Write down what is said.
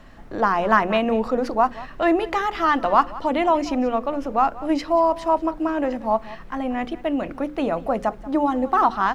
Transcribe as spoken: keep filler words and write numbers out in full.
หลายหลายเมนูคือรู้สึกว่าเอ้ยไม่กล้าทานแต่ว่าพอได้ลองชิมดูเราก็รู้สึกว่าเฮ้ยชอบชอบมากๆโดยเฉพาะอะไรนะที่เป็นเหมือนก๋วยเตี๋ยวก๋วยจับยวนหรือเปล่าคะ